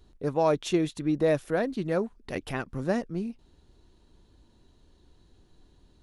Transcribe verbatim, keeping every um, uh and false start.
If I choose to be their friend, you know, they can't prevent me.